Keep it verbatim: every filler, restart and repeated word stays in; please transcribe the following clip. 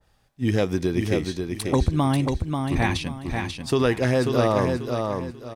You have the dedication. You have the dedication. Open mind, open mind, passion, passion. So like I had, so like um, I had, um,